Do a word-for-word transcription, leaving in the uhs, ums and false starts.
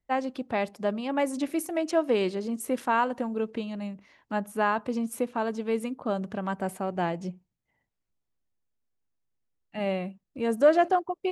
cidade aqui perto da minha, mas dificilmente eu vejo. A gente se fala, tem um grupinho no no WhatsApp, a gente se fala de vez em quando para matar a saudade. É. E as duas já estão com